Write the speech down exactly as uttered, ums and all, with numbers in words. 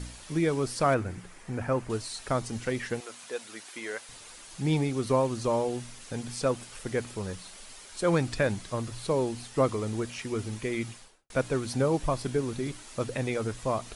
Leah was silent in the helpless concentration of deadly fear. Mimi was all resolve and self-forgetfulness, so intent on the soul struggle in which she was engaged that there was no possibility of any other thought.